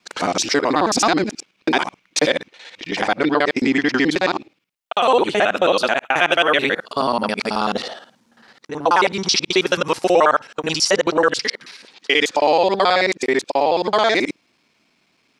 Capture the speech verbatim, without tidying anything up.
Oh, yeah, those. I have them right here. Oh, my God. Then why didn't you give them before when we said we were... It's all right. It's all right.